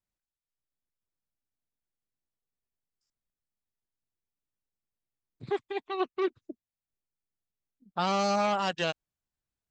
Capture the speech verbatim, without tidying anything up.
Ah, ada.